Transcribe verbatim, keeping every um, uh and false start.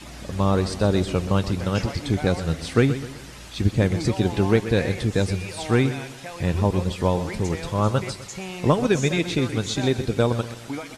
Māori Studies from nineteen ninety to two thousand three. She became Executive Director in two thousand three and holding this role until retirement. Along with her many achievements, she led the development